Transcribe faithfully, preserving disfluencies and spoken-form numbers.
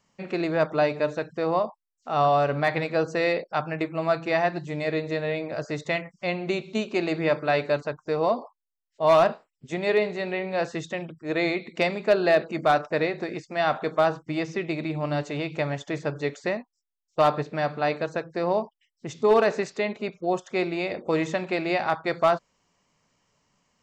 के लिए भी अप्लाई कर सकते हो। और मैकेनिकल से आपने डिप्लोमा किया है तो जूनियर इंजीनियरिंग असिस्टेंट एनडीटी के लिए भी अप्लाई कर सकते हो। और junior engineering assistant grade chemical lab की बात करें तो इसमें आपके पास बीएससी डिग्री होना चाहिए केमिस्ट्री सब्जेक्ट से, तो आप इसमें अप्लाई कर सकते हो। स्टोर असिस्टेंट की पोस्ट के लिए पोजीशन के लिए आपके पास